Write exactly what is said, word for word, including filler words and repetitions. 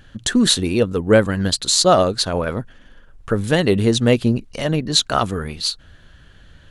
The obtusity of the Reverend Mister Suggs, however, prevented his making any discoveries.